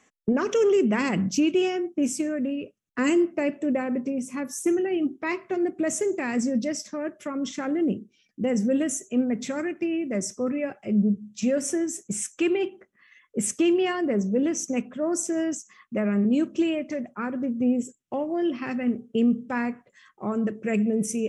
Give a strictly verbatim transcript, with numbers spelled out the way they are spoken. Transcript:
Not only that, G D M, P C O D, and type two diabetes have similar impact on the placenta, as you just heard from Shalini. There's villus immaturity, there's chorioagiosis, ischemic, ischemia, there's villus necrosis, there are nucleated R B Cs, all have an impact on the pregnancy